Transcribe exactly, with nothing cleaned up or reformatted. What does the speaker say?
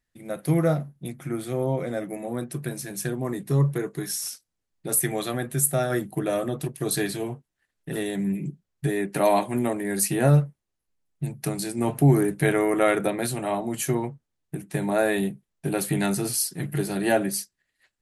asignatura. Incluso en algún momento pensé en ser monitor, pero pues lastimosamente estaba vinculado en otro proceso em, de trabajo en la universidad, entonces no pude, pero la verdad me sonaba mucho el tema de, de las finanzas empresariales.